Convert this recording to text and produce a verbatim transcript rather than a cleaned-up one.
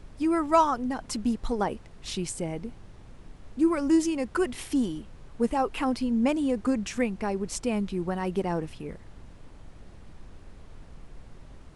"You were wrong not to be polite," she said. "You are losing a good fee. Without counting many a good drink I would stand you when I get out of here."